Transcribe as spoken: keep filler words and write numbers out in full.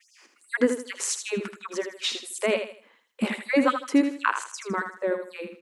Where does extreme observation stay? It hurries on too fast to mark their way